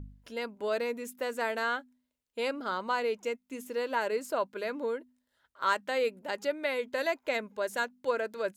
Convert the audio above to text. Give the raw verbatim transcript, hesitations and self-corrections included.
कितलें बरें दिसता जाणा, हे म्हामारेचें तिसरें ल्हारय सोंपलें म्हूण. आतां एकदांचें मेळटलें कॅम्पसांत परत वचपाक.